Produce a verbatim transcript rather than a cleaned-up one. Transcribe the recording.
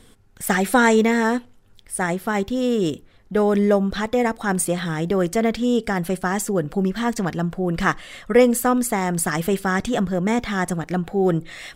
สายไฟนะคะสายไฟที่โดนลมพัดได้รับความเสียหายโดยเจ้าหน้าที่การไฟฟ้าส่วนภูมิภาคจังหวัดลำพูนค่ะเร่งซ่อมแซมสายไฟฟ้าที่อำเภอแม่ทาจังหวัดลำพูน